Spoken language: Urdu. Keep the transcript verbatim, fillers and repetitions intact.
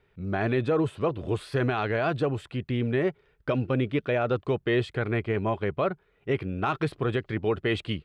مینیجر اس وقت غصے میں آ گیا جب اس کی ٹیم نے کمپنی کی قیادت کو پیش کرنے کے موقع پر ایک ناقص پروجیکٹ رپورٹ پیش کی۔